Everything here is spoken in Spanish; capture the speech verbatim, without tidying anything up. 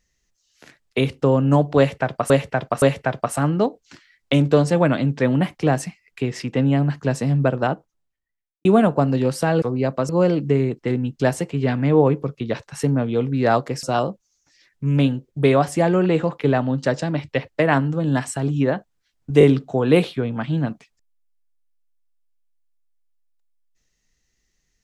Esto no puede estar, puede estar, puede estar pasando. Entonces, bueno, entré en unas clases, que sí tenía unas clases en verdad. Y bueno, cuando yo salgo, ya paso de, de, de mi clase que ya me voy, porque ya hasta se me había olvidado que es sábado, me veo hacia lo lejos que la muchacha me está esperando en la salida del colegio, imagínate.